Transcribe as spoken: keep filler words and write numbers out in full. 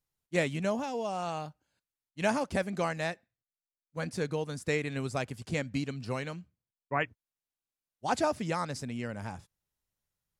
Yeah, you know how uh, you know how Kevin Garnett went to Golden State and it was like, if you can't beat him, join him? Right. Watch out for Giannis in a year and a half.